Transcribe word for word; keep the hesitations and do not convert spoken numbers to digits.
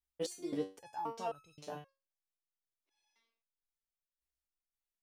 skrivit ett antal artiklar.